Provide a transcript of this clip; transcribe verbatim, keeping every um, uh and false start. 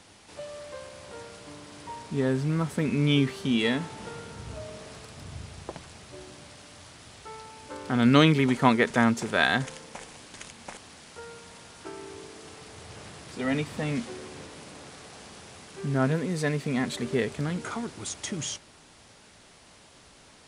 Yeah, there's nothing new here. And annoyingly we can't get down to there. Is there anything... No, I don't think there's anything actually here. Can I... The current was too...